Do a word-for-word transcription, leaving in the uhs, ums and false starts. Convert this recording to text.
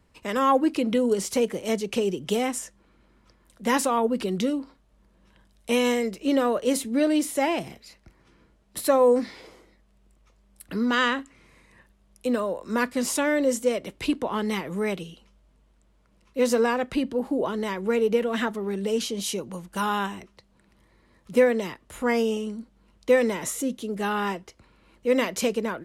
And all we can do is take an educated guess. That's all we can do. And, you know, it's really sad. So my, you know, my concern is that people are not ready. There's a lot of people who are not ready. They don't have a relationship with God. They're not praying. They're not seeking God. They're not taking out